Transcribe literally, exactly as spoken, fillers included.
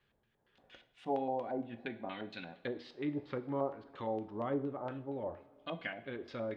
For Age of Sigmar, isn't it? It's Age of Sigmar. It's called Rise of Anvilor. Okay. It's a